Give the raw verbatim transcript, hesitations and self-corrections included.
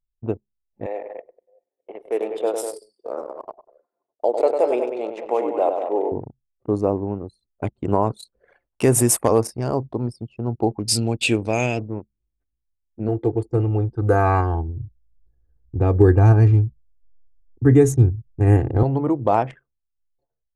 Da eh, referente às a ao tratamento que a gente pode dar para o para os alunos aqui nossos, que às vezes fala assim: "Ah, eu tô me sentindo um pouco desmotivado, não tô gostando muito da da abordagem", porque assim, né, é um número baixo